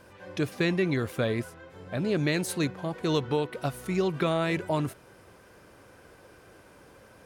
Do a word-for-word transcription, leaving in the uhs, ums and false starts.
Defending Your Faith, and the immensely popular book A Field Guide on